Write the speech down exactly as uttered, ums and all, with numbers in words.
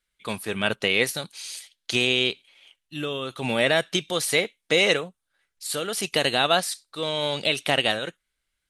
confirmarte eso, que lo, como era tipo C, pero solo si cargabas con el cargador